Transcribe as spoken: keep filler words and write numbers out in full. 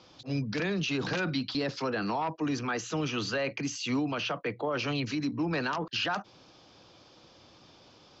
um grande hub que é Florianópolis, mas São José, Criciúma, Chapecó, Joinville e Blumenau já